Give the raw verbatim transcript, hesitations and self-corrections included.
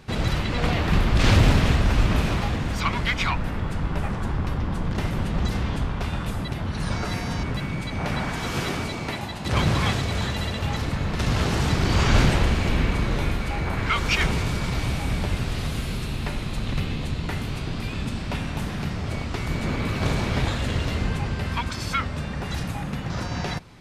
三撃破。